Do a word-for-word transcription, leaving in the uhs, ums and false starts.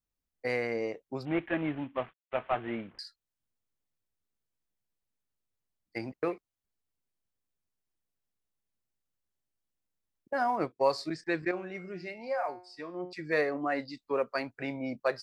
é, os mecanismos para fazer isso. Entendeu? Não, eu posso escrever um livro genial. Se eu não tiver uma editora para imprimir, para